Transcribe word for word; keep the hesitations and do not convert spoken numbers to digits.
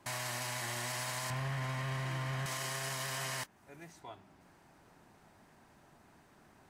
And this one.